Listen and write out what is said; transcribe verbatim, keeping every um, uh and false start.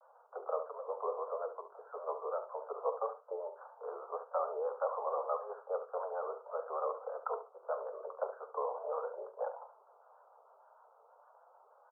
Wprawdzie będą podłożone pod przez nadzór konserwatorskim, zostanie zachowana nawierzchnia skamieniałych jeziora kostki kamiennej, także to nie ulegnie zmianie.